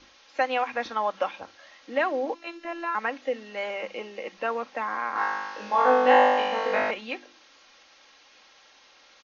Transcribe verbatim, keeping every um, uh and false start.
ثانيه واحده عشان اوضح لك. لو انت اللي عملت الدواء بتاع المرض ده، انت تبقى فقير